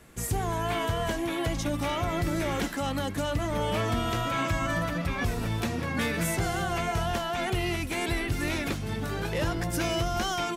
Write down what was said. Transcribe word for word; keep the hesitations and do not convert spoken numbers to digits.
Senle çok anıyor kana kana, bir sen iyi gelirdin, yaktın